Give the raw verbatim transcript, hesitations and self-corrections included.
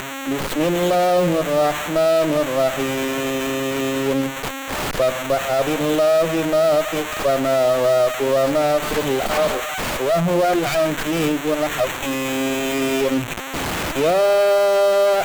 بسم الله الرحمن الرحيم سبح لله ما في السماوات وما في الأرض وهو العزيز الحكيم. يا